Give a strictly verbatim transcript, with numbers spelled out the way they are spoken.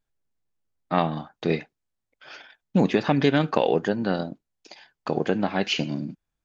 啊，对，因为我觉得他们这边狗真的，狗真的还挺